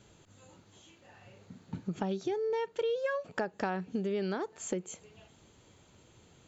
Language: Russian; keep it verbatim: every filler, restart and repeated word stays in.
военная приемка ка двенадцать